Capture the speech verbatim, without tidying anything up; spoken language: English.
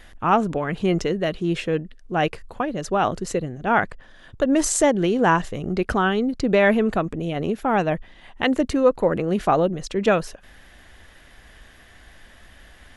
Osborne hinted that he should like quite as well to sit in the dark, but Miss Sedley, laughing, declined to bear him company any farther, and the two accordingly followed Mister Joseph.